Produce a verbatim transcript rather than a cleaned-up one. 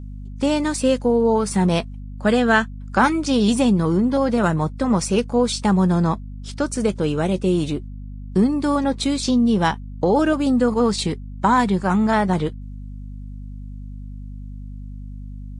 一定の成功を収め、これはガンジー以前の運動では最も成功したものの一つでと言われている。運動の中心には、オーロビンド・ゴーシュ、バール・ガンガーダル、